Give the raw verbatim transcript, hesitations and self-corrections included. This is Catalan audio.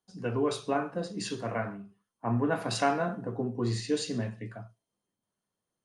de dues plantes i soterrani, amb una façana de composició simètrica.